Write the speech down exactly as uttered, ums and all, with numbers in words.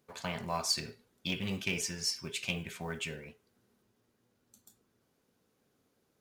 plant lawsuit, even in cases which came before a jury.